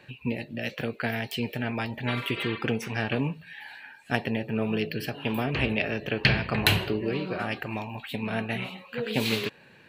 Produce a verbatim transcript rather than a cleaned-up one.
nè đại trâu ca chiên thanh nam bánh thanh nam chu chu kêu sung hà rấm ai tên này tên nôm lấy tu sắp nhầm bán hay nè trâu ca cầm mỏng tu với và ai cầm mỏng một nhầm bán đây các nhầm miền